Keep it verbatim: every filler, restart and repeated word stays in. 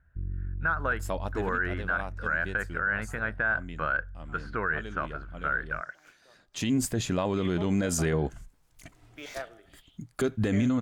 Not like gory, not graphic or anything like that, but the story itself is very dark. Cinste și laudă lui Dumnezeu. Cât de minunat